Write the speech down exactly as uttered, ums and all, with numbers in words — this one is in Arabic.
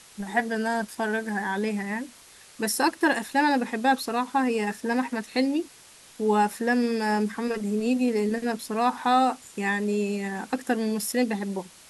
بحب ان انا اتفرج عليها يعني. بس اكتر افلام انا بحبها بصراحة هي افلام احمد حلمي وافلام محمد هنيدي، لان انا بصراحة يعني اكتر من ممثلين بحبهم.